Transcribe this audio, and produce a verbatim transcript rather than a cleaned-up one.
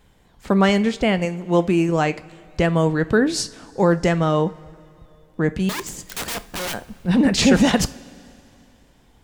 from my understanding, will be like demo rippers or demo rippies. I'm not sure if that's